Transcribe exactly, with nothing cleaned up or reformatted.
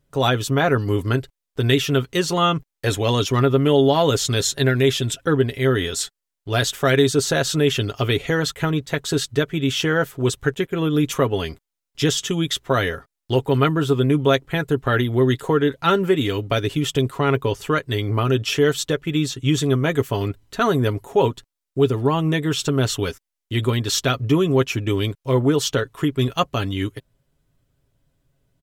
Lives Matter movement, the Nation of Islam, as well as run-of-the-mill lawlessness in our nation's urban areas. Last Friday's assassination of a Harris County, Texas deputy sheriff was particularly troubling. Just two weeks prior, local members of the new Black Panther Party were recorded on video by the Houston Chronicle threatening mounted sheriff's deputies using a megaphone, telling them, quote, "We're the wrong niggers to mess with. You're going to stop doing what you're doing, or we'll start creeping up on you."